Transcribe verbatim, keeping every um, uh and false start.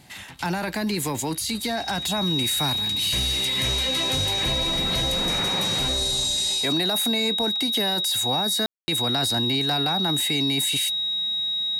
Anaraka ny vaovaontsika hatramin'ny farany. Eo amin'ny lafiny politika tsy voaza voalazan'ny lalàna amin'ny feny fifty